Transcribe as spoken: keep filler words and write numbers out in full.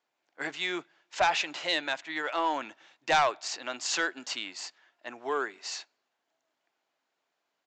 Or have you fashioned him after your own doubts and uncertainties and worries?